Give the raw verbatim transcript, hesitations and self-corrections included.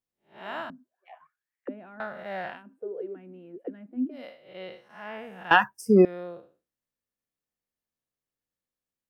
Yeah. They are absolutely my needs, and I think it it I back to